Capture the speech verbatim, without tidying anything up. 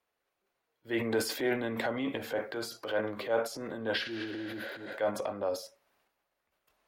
Wegen des fehlenden Kamineffektes brennen Kerzen in der Schwebe ganz anders.